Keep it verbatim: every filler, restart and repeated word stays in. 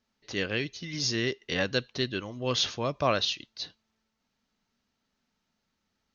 été réutilisé et adapté de nombreuses fois par la suite.